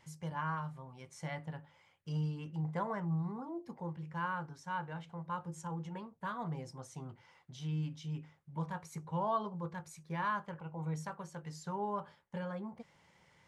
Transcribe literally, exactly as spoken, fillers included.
esperavam e etcétera. E então é muito complicado, sabe? Eu acho que é um papo de saúde mental mesmo, assim, de, de botar psicólogo, botar psiquiatra para conversar com essa pessoa, para ela entender.